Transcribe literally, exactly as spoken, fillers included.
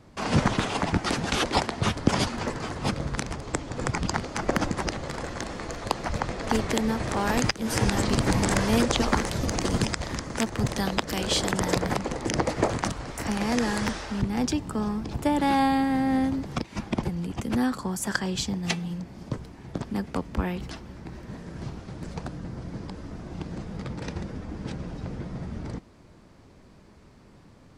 Dito na part yung sinabi ko na medyo akitin papuntang kay Shanana. Kaya lang, minagic ko, taran! Nandito na ako sa kaisya namin. Nagpa-park.